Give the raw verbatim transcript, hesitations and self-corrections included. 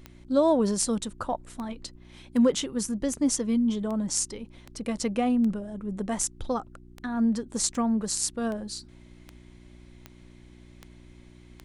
Law was a sort of cockfight, in which it was the business of injured honesty to get a game bird with the best pluck and the strongest spurs.